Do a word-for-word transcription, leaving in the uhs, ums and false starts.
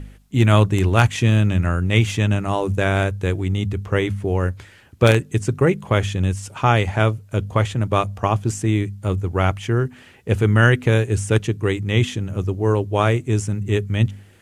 you know, the election and our nation and all of that that we need to pray for. But it's a great question. It's, hi, I have a question about prophecy of the rapture. If America is such a great nation of the world, why isn't it mentioned?